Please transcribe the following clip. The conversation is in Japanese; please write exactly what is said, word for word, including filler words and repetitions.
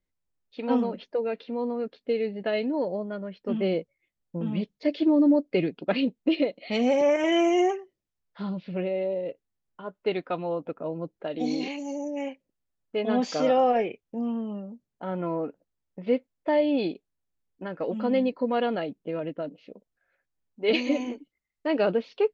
着物、うん。人が着物を着てる時代の女のうん。人で、もうめっうん。ちゃ着物持ってるとか言って、へえ。あ、それ、合ってるかもとか思ったえり、え。で、な面んか、白い。うん。あの、絶対、なんかお金にうん。困らないって言われたんですよ。で、ええ。なんか私結